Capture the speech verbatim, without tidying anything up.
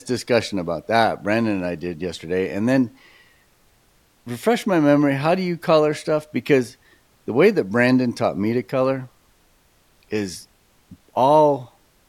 discussion about that. Brandon and I did yesterday. And then refresh my memory. How do you color stuff? Because the way that Brandon taught me to color is all